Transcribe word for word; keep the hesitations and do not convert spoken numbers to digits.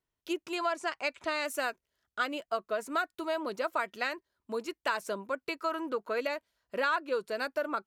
कितलीं वर्सां एकठांय आसात, आनी अकस्मात तुवें म्हजे फाटल्यान म्हजी तासमपट्टी करून दुखयल्यार राग येवचो ना तर म्हाक.